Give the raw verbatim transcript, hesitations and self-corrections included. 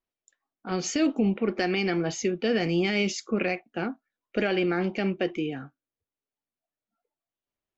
El seu comportament amb la ciutadania és correcte, però li manca empatia.